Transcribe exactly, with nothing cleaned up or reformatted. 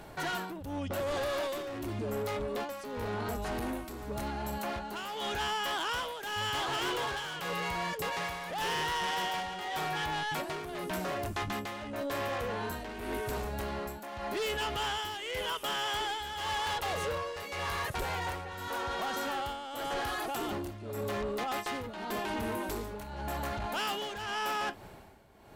Chakubuyo Ahora, ahora, ahora Inama, inama Ahora